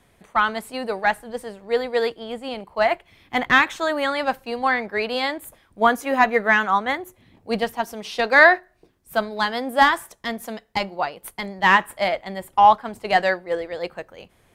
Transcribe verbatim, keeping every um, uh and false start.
I promise you the rest of this is really, really easy and quick. And actually, we only have a few more ingredients. Once you have your ground almonds, we just have some sugar, some lemon zest, and some egg whites. And that's it. And this all comes together really, really quickly.